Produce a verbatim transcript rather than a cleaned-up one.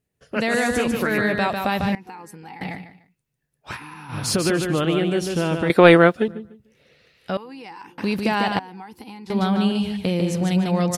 They're open for about five hundred thousand there. Wow. So there's, so there's money, money in this, in this uh, breakaway roping? Oh, yeah. We've, We've got, got uh, Martha Angeloni is winning the world's